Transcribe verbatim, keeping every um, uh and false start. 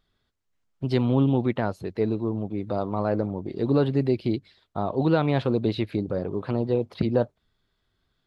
যে মূল মুভিটা আছে, তেলুগু মুভি বা মালায়ালাম মুভি, এগুলো যদি দেখি, আহ ওগুলো আমি আসলে বেশি ফিল পাই আর কি। ওখানে যে থ্রিলার